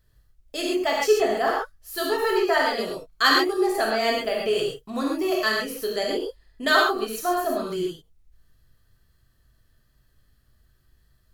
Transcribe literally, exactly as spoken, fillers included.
ఇది ఖచ్చితంగా శుభ ఫలితాలను అనుకున్న సమయానికంటే ముందే అందిస్తుందని నాకు విశ్వాసముంది.